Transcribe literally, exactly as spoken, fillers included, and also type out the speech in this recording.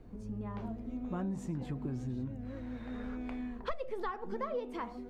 için geldim. Ben de seni çok özledim. Hadi kızlar bu kadar yeter.